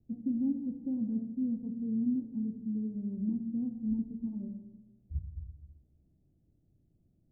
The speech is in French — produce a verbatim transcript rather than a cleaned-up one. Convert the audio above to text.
Est-ce qu'ils ont secteur batterie européenne avec le Master de Monte Carlo?